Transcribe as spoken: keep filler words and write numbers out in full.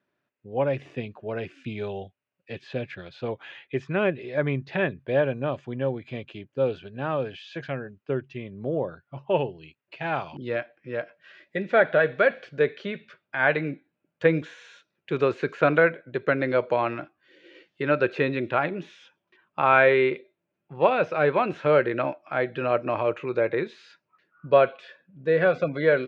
what I think, what I feel, et cetera. So it's not, I mean, ten, bad enough. We know we can't keep those, but now there's six hundred thirteen more. Holy cow. Yeah, yeah. In fact, I bet they keep adding things to those six hundred depending upon, you know, the changing times. I was, I once heard, you know, I do not know how true that is, but they have some weird